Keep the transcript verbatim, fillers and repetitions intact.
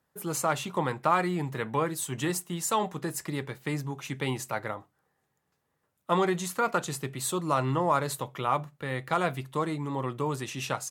Puteți lăsa și comentarii, întrebări, sugestii sau îmi puteți scrie pe Facebook și pe Instagram. Am înregistrat acest episod la Noua Resto Club pe Calea Victoriei numărul douăzeci și șase.